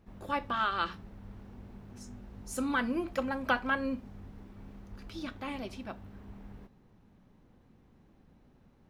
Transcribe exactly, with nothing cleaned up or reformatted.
ควายป่าสมันกำลังกัดมันพี่อยากได้อะไรที่แบบ